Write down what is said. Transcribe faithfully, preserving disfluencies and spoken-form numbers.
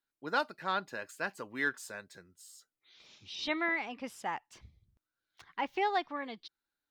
Without the context, that's a weird sentence. Shimmer and cassette. I feel like we're in a